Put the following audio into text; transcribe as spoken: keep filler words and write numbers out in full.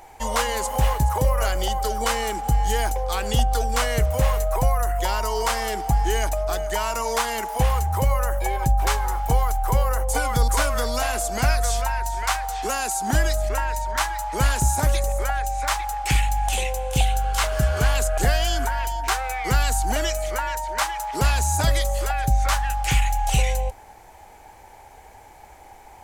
Wins. Fourth quarter. I need the win. Yeah, I need the win. Fourth quarter. Gotta win. Yeah, I gotta win. Fourth quarter. Fourth quarter. To the to the last match. Last minute. Last second. Last game. Last minute. Last second.